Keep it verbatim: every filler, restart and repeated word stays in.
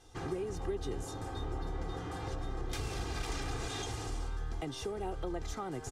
raise bridges, and short out electronics